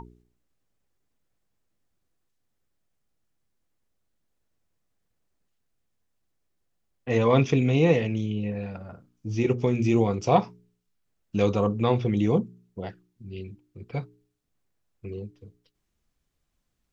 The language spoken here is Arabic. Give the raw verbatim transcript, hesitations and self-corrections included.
هي واحد في المية يعني آه، صفر فاصلة صفر واحد صح؟ لو ضربناهم في مليون. واحد اتنين تلاتة اتنين تلاتة.